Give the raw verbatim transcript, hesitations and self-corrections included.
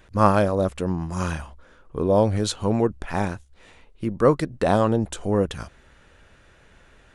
Mile after mile along his homeward path he broke it down and tore it up.